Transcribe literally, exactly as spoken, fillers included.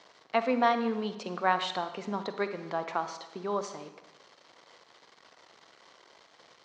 Every man you meet in Graustark is not a brigand, I trust, for your sake.